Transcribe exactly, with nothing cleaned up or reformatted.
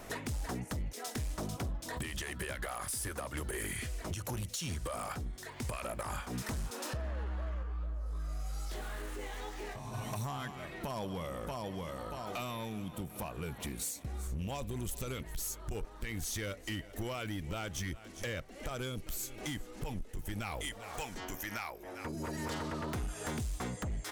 D J B H C W B de Curitiba, Paraná. Hard Power, Power, Power. Alto-falantes, módulos Taramps, potência e qualidade é Taramps e ponto final. E ponto final.